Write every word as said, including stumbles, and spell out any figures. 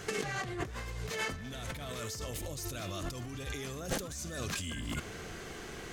Na Colors of Ostrava to bude i letos velký.